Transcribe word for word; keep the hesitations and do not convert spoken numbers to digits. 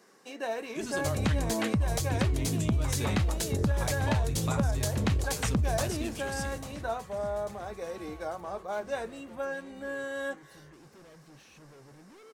This is an art made in the U S A, high quality plastic, it's of the best interest.